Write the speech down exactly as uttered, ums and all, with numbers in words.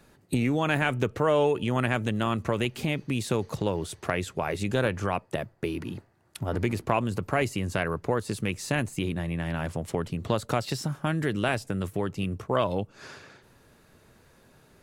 You want to have the pro, you want to have the non-pro. They can't be so close price-wise. You got to drop that baby. Well, the biggest problem is the price. The insider reports this makes sense. The eight ninety-nine iPhone fourteen Plus costs just one hundred dollars less than the fourteen Pro.